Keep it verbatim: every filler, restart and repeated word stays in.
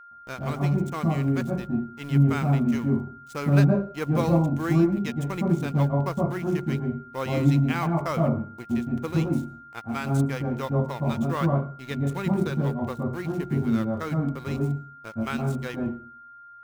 Uh, I think it's time you invested in your family jewel. So let your bulbs breathe and get twenty percent off plus free shipping by using our code, which is police at manscaped dot com. That's right, you get twenty percent off plus free shipping with our code police at manscaped